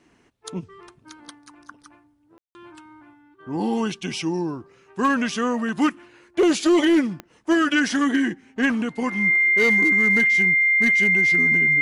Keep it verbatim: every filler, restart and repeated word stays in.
Oh, it's the sure. Burn the sure we put the sugar in. Burn the sugar in the pudding. And we're mixing, mixing the sure in.